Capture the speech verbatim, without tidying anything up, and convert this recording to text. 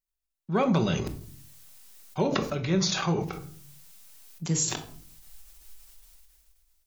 rumbling, hope against hope. Dis-